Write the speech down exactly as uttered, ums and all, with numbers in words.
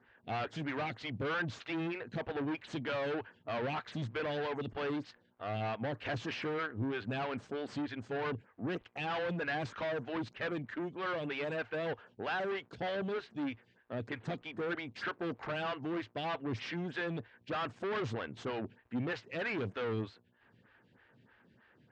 uh, excuse me, Roxy Bernstein a couple of weeks ago. Uh, Roxy's been all over the place. Uh, Mark Hessischer, who is now in full season form. Rick Allen, the NASCAR voice. Kevin Kugler on the N F L. Larry Collmus, the uh, Kentucky Derby Triple Crown voice. Bob Wischusen, John Forsland. So if you missed any of those